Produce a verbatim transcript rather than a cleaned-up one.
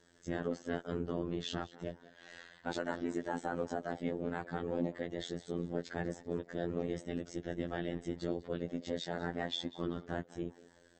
Țieruse în două mii șapte. Așadar, vizita s-a anunțat a fi una canonică, deși sunt voci care spun că nu este lipsită de valențe geopolitice și ar avea și conotații